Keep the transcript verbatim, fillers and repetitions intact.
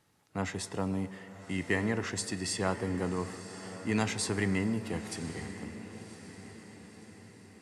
нашей страны, и пионеры шестидесятых годов, и наши современники октября.